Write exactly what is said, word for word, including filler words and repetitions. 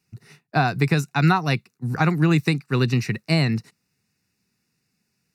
uh, because I'm not like, I don't really think religion should end.